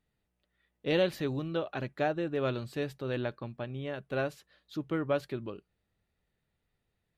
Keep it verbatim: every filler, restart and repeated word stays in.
Era el segundo arcade de baloncesto de la compañía tras Super Basketball.